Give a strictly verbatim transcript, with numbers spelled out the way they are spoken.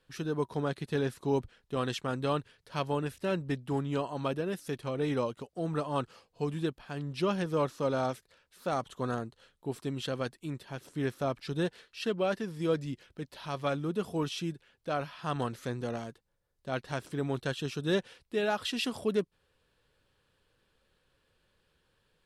شده با کمک تلسکوپ دانشمندان توانستند به دنیا آمدن ستاره‌ای را که عمر آن حدود پنجاه هزار سال است ثبت کنند. گفته می شود این تصویر ثبت شده شباهت زیادی به تولد خورشید در همان سن دارد. در تصویر منتشر شده درخشش خود